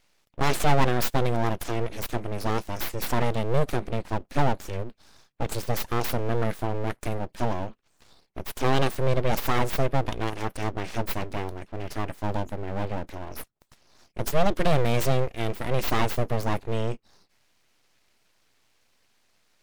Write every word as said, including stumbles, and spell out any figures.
Also, when he was spending a lot of time at his company's office, he started a new company called Pillow Cube, which is this awesome memory foam rectangle pillow. It's tall enough for me to be a side sleeper, but not have to have my head side down, like when I try to fold over my regular pillows. It's really pretty amazing, and for any side sleepers like me,